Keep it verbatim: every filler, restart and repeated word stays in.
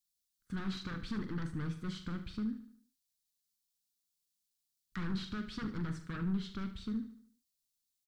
Zwei Stäbchen in das nächste Stäbchen. Ein Stäbchen in das folgende Stäbchen.